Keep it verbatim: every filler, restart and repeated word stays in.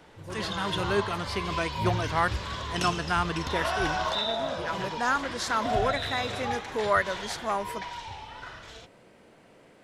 Wat is er nou zo leuk aan het zingen bij Jong het Hart en dan met name die kerst in? Ja, met name de saamhorigheid in het koor, dat is gewoon fantastisch.